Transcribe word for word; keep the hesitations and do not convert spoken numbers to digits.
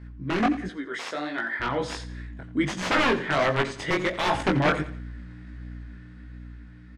mainly because we were selling our house. We decided, however, to take it off the market